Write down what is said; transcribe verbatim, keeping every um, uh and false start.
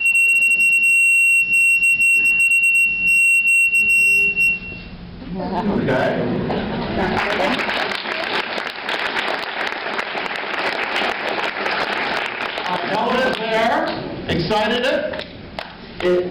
Held it there, excited it. it